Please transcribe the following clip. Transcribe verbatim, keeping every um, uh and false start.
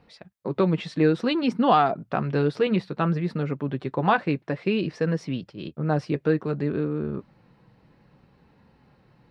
У тому числі рослинність, ну а там, де рослинність, то там, звісно, вже будуть і комахи, і птахи, і все на світі. У нас є приклади